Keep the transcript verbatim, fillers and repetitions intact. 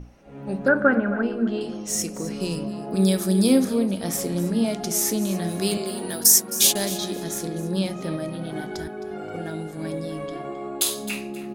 Upepo ni mwingi siku hii. Unyevunyevu ni asilimia tisini na mbili na usimishaji asilimia themanini na tatu. Kuna mvua nyingi.